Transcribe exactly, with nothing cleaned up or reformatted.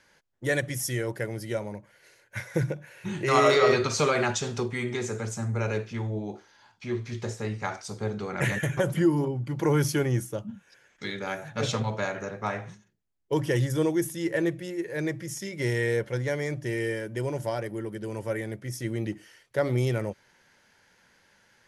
Gli N P C, ok, come si chiamano? No, no, io l'ho detto E... solo in accento più inglese per sembrare più, più, più testa di cazzo, perdonami. più, più professionista. Sì, dai, lasciamo perdere, vai. Ok, ci sono questi N P N P C che praticamente devono fare quello che devono fare gli N P C, quindi camminano.